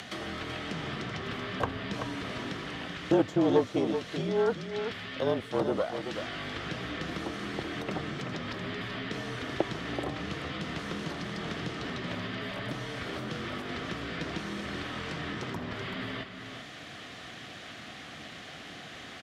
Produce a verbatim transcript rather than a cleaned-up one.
The two are located here and then further back.